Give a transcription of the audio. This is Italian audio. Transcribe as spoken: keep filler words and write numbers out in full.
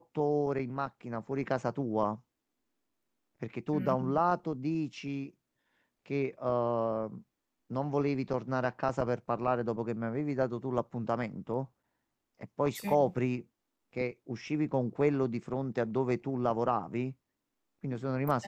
otto ore in macchina fuori casa tua, perché tu mm. da un lato dici che uh, non volevi tornare a casa per parlare dopo che mi avevi dato tu l'appuntamento, e poi sì. scopri che uscivi con quello di fronte a dove tu lavoravi, quindi sono rimasto